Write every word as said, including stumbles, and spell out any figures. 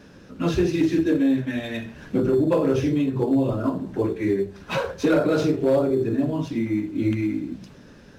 No sé si decirte me, me, me preocupa, pero sí me incomoda, ¿no? Porque sé la clase de jugador que tenemos y, y,